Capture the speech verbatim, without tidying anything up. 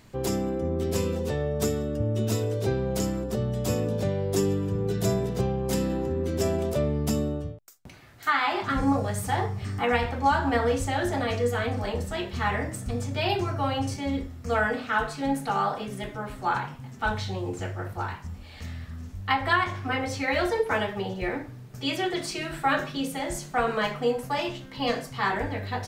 Hi, I'm Melissa. I write the blog Melly Sews and I design blank slate patterns, and today we're going to learn how to install a zipper fly, a functioning zipper fly. I've got my materials in front of me here. These are the two front pieces from my clean slate pants pattern. They're cut